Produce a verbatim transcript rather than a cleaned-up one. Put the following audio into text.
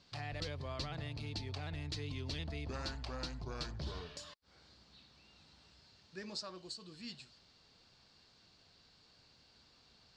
Had a river running, keep you gunning till you empty. Bang, bang, bang, bang. Daí, moçada, gostou do vídeo?